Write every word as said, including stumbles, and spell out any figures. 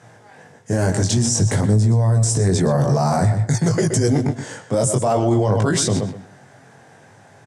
Yeah, because Jesus said, come as you are and stay as you are. Lie. No, he didn't. But that's the Bible we want to preach them.